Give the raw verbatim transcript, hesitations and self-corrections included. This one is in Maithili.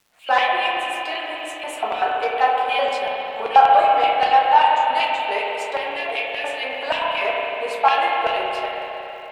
फ्लाइंग सिस्टम के संबंध एकटा खेल छै, मुदा ओहिमे कलाकार झुलैत झुलैत स्टैंडर्ड एकटा श्रृंखला के निष्पादित करैत छै।